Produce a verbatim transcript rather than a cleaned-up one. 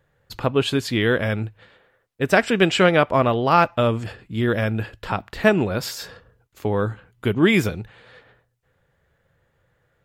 It's published this year, and it's actually been showing up on a lot of year-end top ten lists for good reason.